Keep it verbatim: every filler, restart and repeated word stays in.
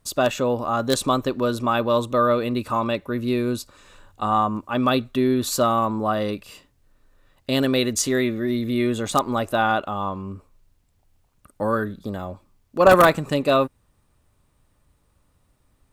special. Uh, this month it was my Wellsboro indie comic reviews. Um, I might do some like animated series reviews or something like that. Um, or, you know, whatever I can think of.